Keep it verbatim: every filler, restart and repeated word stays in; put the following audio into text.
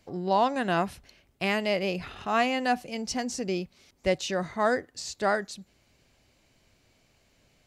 long enough and at a high enough intensity that your heart starts